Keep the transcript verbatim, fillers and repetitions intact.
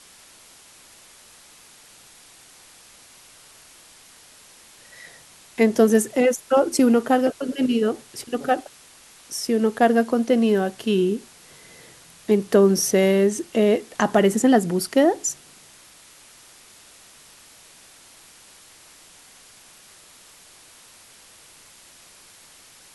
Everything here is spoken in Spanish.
Entonces, esto, si uno carga contenido, si uno, car- si uno carga contenido aquí, entonces eh, apareces en las búsquedas.